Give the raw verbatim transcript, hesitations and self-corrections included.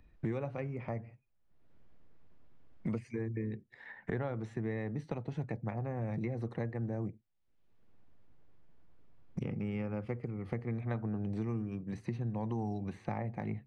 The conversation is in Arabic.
بيقولها في اي حاجه. بس ايه رايك؟ بس بيس تلتاشر كانت معانا ليها ذكريات جامده قوي. يعني انا فاكر فاكر ان احنا كنا بننزلوا البلاي ستيشن نقعدوا بالساعات عليها.